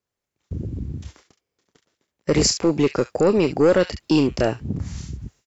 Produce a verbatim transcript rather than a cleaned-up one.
республика коми город инта